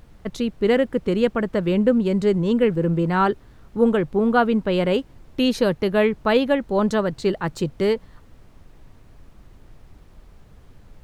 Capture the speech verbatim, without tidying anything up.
பற்றி பிறருக்கு தெரியப்படுத்த வேண்டும் என்று நீங்கள் விரும்பினால், உங்கள் பூங்காவின் பெயரை டி-ஷர்ட்டுகள், பைகள் போன்றவற்றில் அச்சிட்டு